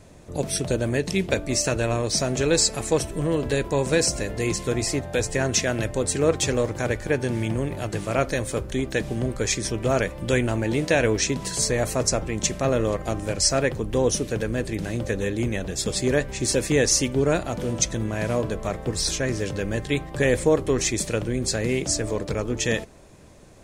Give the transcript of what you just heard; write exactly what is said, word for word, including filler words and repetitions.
opt sute de metri pe pista de la Los Angeles a fost unul de poveste, de istorisit peste ani și ani nepoților celor care cred în minuni adevărate înfăptuite cu muncă și sudoare. Doina Melinte a reușit să ia fața principalelor adversare cu două sute de metri înainte de linia de sosire și să fie sigură, atunci când mai erau de parcurs șaizeci de metri, că efortul și străduința ei se vor traduce